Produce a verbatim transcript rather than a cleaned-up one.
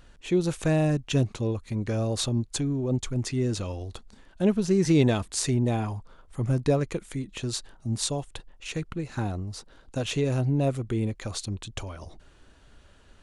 She was a fair, gentle-looking girl, some two and twenty years old, and it was easy enough to see now, from her delicate features and soft, shapely hands, that she had never been accustomed to toil.